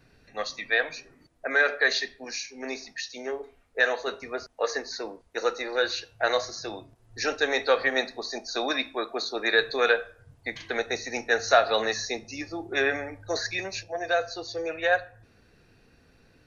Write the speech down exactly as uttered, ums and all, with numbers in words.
que nós tivemos, a maior queixa que os municípios tinham eram relativas ao centro de saúde e relativas à nossa saúde. Juntamente, obviamente, com o centro de saúde e com a, com a sua diretora, que também tem sido incansável nesse sentido, um, conseguimos uma unidade de saúde familiar